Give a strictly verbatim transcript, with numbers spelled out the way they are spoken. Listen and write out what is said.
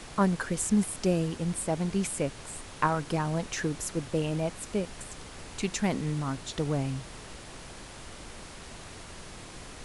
On Christmas Day in seventy-six, our gallant troops with bayonets fixed to Trenton marched away.